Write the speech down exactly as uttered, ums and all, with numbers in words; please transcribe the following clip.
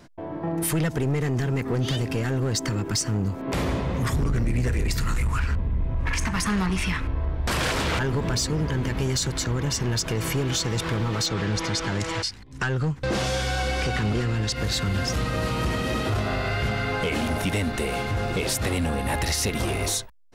Fui la primera en darme cuenta de que algo estaba pasando. Os juro que en mi vida había visto nada igual. ¿Qué está pasando, Alicia? Algo pasó durante aquellas ocho horas en las que el cielo se desplomaba sobre nuestras cabezas. Algo que cambiaba a las personas. El incidente. Estreno en A tres Series.